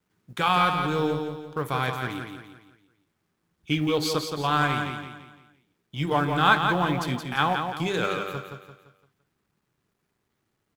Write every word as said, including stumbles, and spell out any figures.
God will provide for you. He will supply you. You are not going to outgive